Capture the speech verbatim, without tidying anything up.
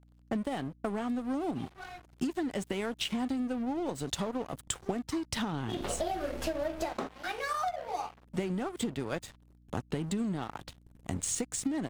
and then around the room, even as they are chanting the rules a total of twenty times. They know to do it, but they do not, and six minutes